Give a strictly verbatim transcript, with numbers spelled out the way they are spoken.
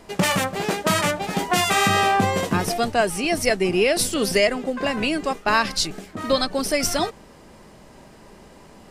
As fantasias e adereços eram um complemento à parte. Dona Conceição